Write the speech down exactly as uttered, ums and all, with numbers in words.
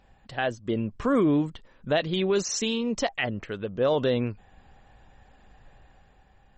It has been proved that he was seen to enter the building.